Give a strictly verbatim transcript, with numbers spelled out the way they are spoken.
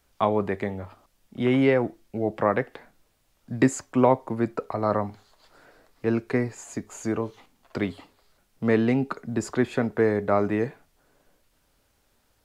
आओ देखेंगे। यही है वो product, disc lock with alarm L के सिक्स ज़ीरो थ्री। मैं लिंक डिस्क्रिप्शन पे डाल दिए।